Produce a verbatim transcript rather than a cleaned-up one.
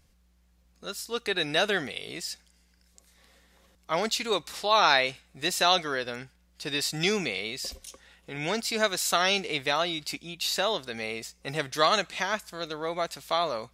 Let's look at another maze. I want you to apply this algorithm to this new maze, and once you have assigned a value to each cell of the maze and have drawn a path for the robot to follow,